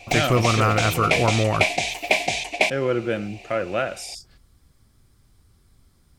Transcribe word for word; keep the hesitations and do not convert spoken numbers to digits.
the equivalent oh, amount of effort or more. It would have been probably less.